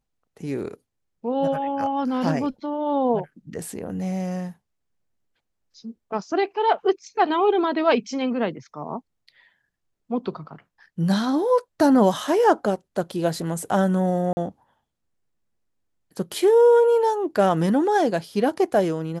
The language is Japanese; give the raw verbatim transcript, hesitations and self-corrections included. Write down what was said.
ていう流れが、おー、なるほはい、あど。るんですよね。そっか。それから、うつが治るまではいちねんぐらいですか？もっとかかる？治ったのは早かった気がします。あの、えっと急になんか目の前が開けたようにな